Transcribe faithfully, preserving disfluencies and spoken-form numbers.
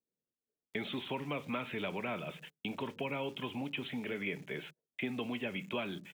En sus formas más elaboradas, incorpora otros muchos ingredientes, siendo muy habitual